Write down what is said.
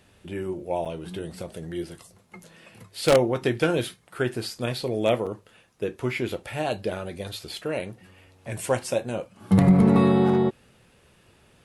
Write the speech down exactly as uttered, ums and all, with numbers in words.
do while I was doing something musical. So what they've done is create this nice little lever that pushes a pad down against the string and frets that note.